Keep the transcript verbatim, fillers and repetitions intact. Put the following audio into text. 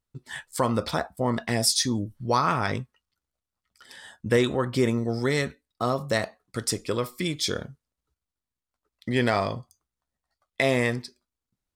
from the platform as to why they were getting rid of that particular feature, you know, and